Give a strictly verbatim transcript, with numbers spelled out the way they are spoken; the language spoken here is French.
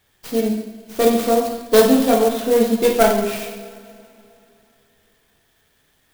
S'il, comme toi, t'ajoutes sa monstruosité farouche